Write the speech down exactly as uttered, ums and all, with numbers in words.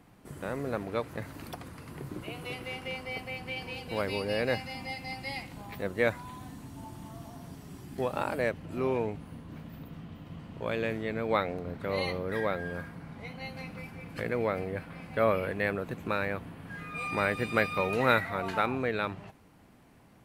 tám mươi lăm gốc nha. Ngoài bộ đế này đẹp chưa, quá đẹp luôn. Quay lên cho nó quằn, trời ơi nó quằn, thấy nó quằn vậy. Trời ơi anh em nào thích mai không? Mai thích mai khủng ha, hoành tám mươi lăm.